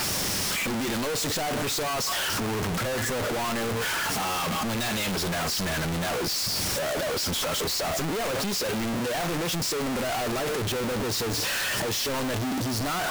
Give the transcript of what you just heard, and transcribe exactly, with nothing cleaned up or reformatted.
We'd be the most excited for Sauce. We were prepared for Ekwonu. Um, when that name was announced, man, I mean, that was uh, that was some special stuff. And yeah, like you said, I mean, they have a mission statement, but I, I like that Joe Douglas has, has shown that he, he's not